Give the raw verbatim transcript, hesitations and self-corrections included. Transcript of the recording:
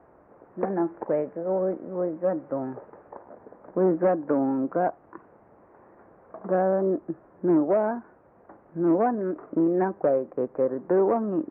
那那拐个为为个洞，为个洞个个女娃女娃你那拐个这儿都往